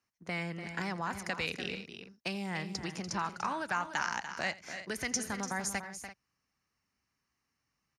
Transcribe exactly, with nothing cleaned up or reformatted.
than ayahuasca, baby. And we can talk all about that, but listen to some of our sec-